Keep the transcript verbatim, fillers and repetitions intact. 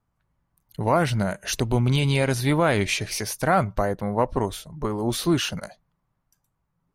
Важно, чтобы мнение развивающихся стран по этому вопросу было услышано.